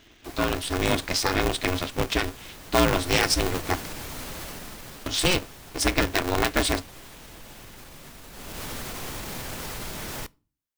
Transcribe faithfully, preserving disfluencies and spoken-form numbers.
todos los amigos que sabemos que nos escuchan todos los días en Yucatán. Pues sí, dice que el termómetro se